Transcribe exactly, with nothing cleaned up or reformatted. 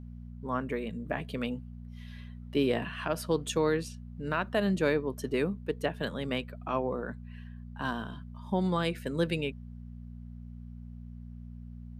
laundry and vacuuming. The uh, household chores, not that enjoyable to do, but definitely make our uh, home life and living